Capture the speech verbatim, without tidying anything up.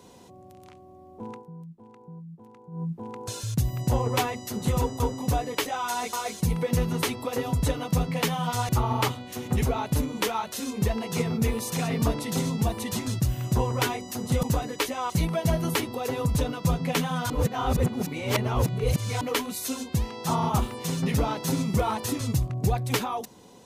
Alright, njoo kwa kubada chai Kipendeza siku ya leo mchana paka night Ah, ni ratu, ratu Ndana game me sky macho juu, macho juu Alright, njoo kubada chai Kipendeza siku ya leo mchana paka night Wenawe kumena ubeki ya narusu Ah, ni ratu, ratu Watu hao